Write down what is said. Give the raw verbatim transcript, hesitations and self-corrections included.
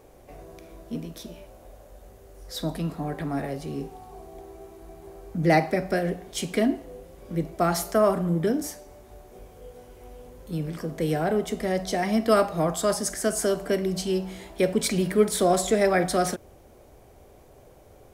ये देखिए smoking hot हमारा जी black pepper chicken with pasta और नूडल्स, ये बिल्कुल तैयार हो चुका है। चाहें तो आप हॉट सॉस इसके साथ सर्व कर लीजिए या कुछ लिक्विड सॉस जो है वाइट सॉस